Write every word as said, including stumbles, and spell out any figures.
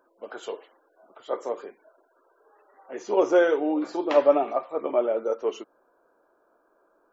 בקשות, בקשת צרכים. האיסור הזה הוא איסור דרבנן, אף אחד לא מעלה על דעתו ש...